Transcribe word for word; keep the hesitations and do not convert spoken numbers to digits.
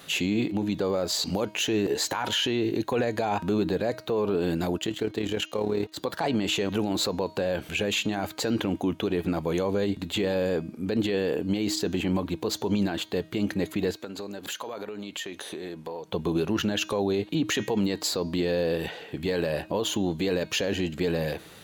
Ci, mówi do was młodszy, starszy kolega, były dyrektor, nauczyciel tejże szkoły. Spotkajmy się drugą sobotę września w Centrum Kultury w Nawojowej, gdzie będzie miejsce, byśmy mogli pospominać te piękne chwile spędzone w szkołach rolniczych, bo to były różne szkoły i przypomnieć sobie wiele osób, wiele przeżyć, wiele